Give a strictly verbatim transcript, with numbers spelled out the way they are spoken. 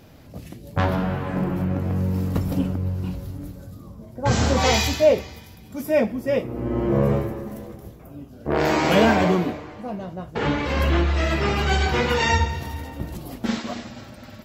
Pusing, pusing, pusing. Bayang I dulu. Nah, nah, nah.